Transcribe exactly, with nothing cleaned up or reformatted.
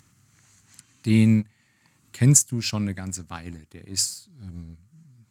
den kennst du schon eine ganze Weile. Der ist ähm,